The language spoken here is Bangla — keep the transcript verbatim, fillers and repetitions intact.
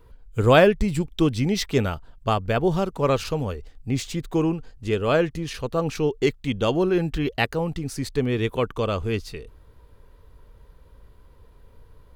রয়্যালটিযুক্ত জিনিস কেনা বা ব্যবহার করার সময়, নিশ্চিত করুন যে রয়্যালটির শতাংশ একটি ডবল এন্ট্রি অ্যাকাউন্টিং সিস্টেমে রেকর্ড করা হয়েছে।